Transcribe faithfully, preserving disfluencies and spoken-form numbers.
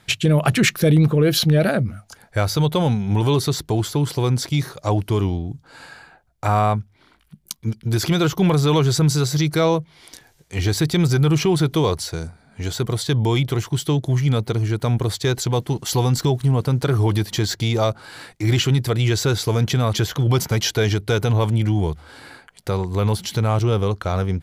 štinou, ať už kterýmkoliv směrem. Já jsem o tom mluvil se spoustou slovenských autorů a vždycky mě trošku mrzelo, že jsem si zase říkal, že se těm zjednodušují situace, že se prostě bojí trošku s tou kůží na trh, že tam prostě třeba tu slovenskou knihu na ten trh hodit český a i když oni tvrdí, že se slovenčina na Česku vůbec nečte, že to je ten hlavní důvod. Ta lenost čtenářů je velká, nevím.